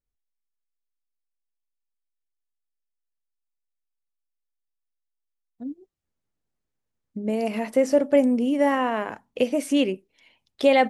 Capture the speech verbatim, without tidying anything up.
Me dejaste sorprendida. Es decir, que la